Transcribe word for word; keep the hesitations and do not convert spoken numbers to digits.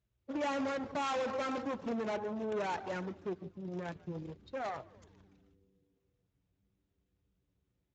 Diamond forward from the Brooklyn in the New York, I'm taking it in the show.